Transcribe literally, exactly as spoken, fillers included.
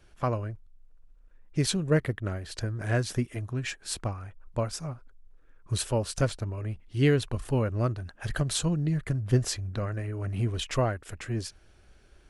Following, he soon recognized him as the English spy Barsad, whose false testimony years before in London had come so near convincing Darnay when he was tried for treason.